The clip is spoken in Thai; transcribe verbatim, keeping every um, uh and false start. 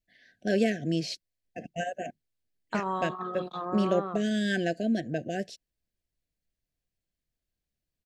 เราอยากมีชีวิตแบบว่าแบบออ๋ยากแบบแบบอ มีรถบ้าน แล้วก็เหมือนแบบว่า